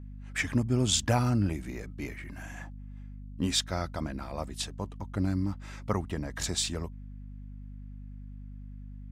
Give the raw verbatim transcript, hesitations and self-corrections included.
Všechno bylo zdánlivě běžné. Nízká kamenná lavice pod oknem, proutěné křesílko,